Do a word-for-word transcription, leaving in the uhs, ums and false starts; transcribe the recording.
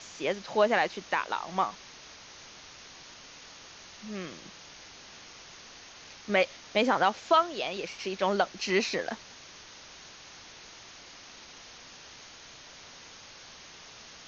鞋子脱下来去打狼嘛。嗯，没没想到方言也是一种冷知识了。